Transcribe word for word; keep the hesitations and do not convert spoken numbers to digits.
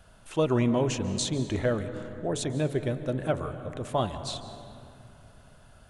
Fluttering motions seemed to Harry more significant than ever of defiance.